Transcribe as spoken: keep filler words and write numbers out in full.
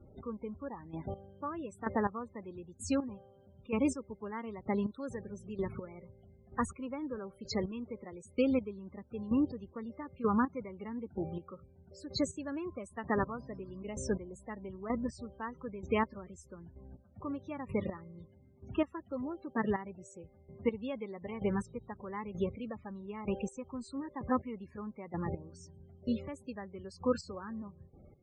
contemporanea. Poi è stata la volta dell'edizione che ha reso popolare la talentuosa Drosville Lafoer, ascrivendola ufficialmente tra le stelle dell'intrattenimento di qualità più amate dal grande pubblico. Successivamente è stata la volta dell'ingresso delle star del web sul palco del Teatro Ariston, come Chiara Ferragni, che ha fatto molto parlare di sé, per via della breve ma spettacolare diatriba familiare che si è consumata proprio di fronte ad Amadeus. Il festival dello scorso anno